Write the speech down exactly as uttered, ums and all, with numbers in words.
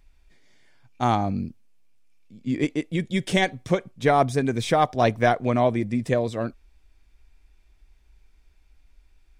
Um, you, it, you, you can't put jobs into the shop like that when all the details aren't